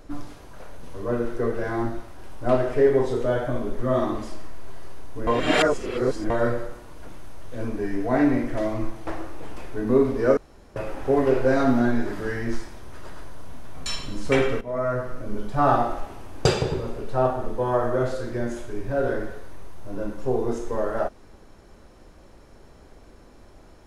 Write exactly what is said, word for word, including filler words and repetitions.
I let it go down. Now the cables are back on the drums. We in the winding cone, remove the other, pull it down ninety degrees, insert the bar in the top, let the top of the bar rest against the header, and then pull this bar out.